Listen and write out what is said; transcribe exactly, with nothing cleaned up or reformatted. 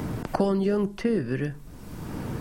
Konjunktur.